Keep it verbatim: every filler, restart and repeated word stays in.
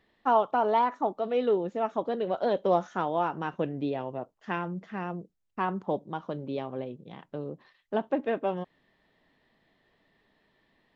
เขาตอนแรกเขาก็ไม่รู้ใช่ไหมเขาก็นึกว่าเออตัวเขาอ่ะมาคนเดียวแบบข้ามข้ามข้ามภพมาคนเดียวอะไรอย่างเงี้ยเออแล้วไปไปไป